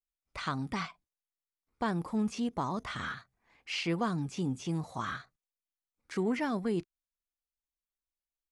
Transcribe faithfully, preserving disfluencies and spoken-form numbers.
唐代，半空积宝塔，十望尽精华，竹绕为